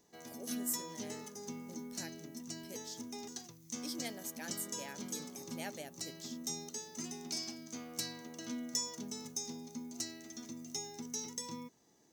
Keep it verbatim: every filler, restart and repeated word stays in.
professionell und packend pitchen. Ich nenne das Ganze gern den Erklärbär-Pitch.